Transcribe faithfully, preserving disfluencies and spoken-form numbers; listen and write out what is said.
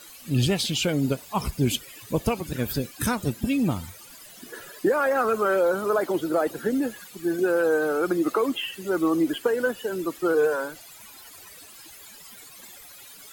zesenzeventig acht. Dus wat dat betreft uh, gaat het prima. Ja, ja, we, hebben, we lijken onze draai te vinden. Dus, uh, we hebben een nieuwe coach, we hebben wat nieuwe spelers. En dat, uh,